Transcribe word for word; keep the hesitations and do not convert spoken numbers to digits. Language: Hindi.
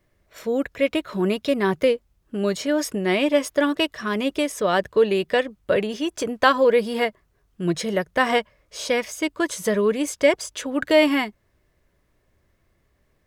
फूड क्रिटिक होने के नाते, मुझे उस नए रेस्तरां के खाने के स्वाद को लेकर बड़ी ही चिंता हो रही है। मुझे लगता है शेफ से कुछ ज़रूरी स्टेप्स छूट गए हैं।